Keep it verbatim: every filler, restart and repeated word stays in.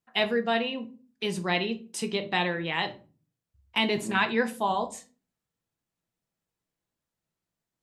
Everybody is ready to get better yet, and it's not your fault.